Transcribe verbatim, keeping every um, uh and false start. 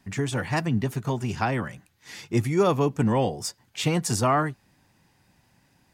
Managers are having difficulty hiring. If you have open roles, chances are